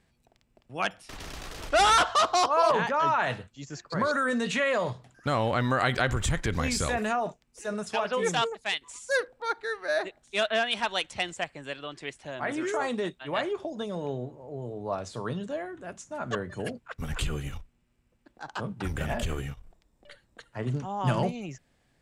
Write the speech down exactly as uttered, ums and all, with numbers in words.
What? Oh, God! Jesus Christ! Murder in the jail. No, I'm. I, I protected Please myself. Send help. Send the SWAT team. That was all self-defense. Fucker, man. You only have like ten seconds added onto his turn. Why are you trying to? Why are you holding a little, a little uh, syringe there? That's not very cool. I'm gonna kill you. Don't do I'm that. gonna kill you. I didn't. Oh, no. Man,